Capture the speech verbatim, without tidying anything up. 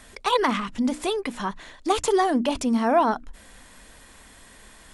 Emma happened to think of her, let alone getting her up.